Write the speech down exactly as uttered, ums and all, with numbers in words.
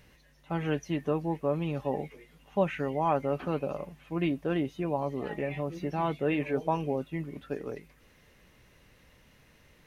他是继德国革命后迫使瓦尔德克的弗里德里希王子连同其他德意志邦国君主退位。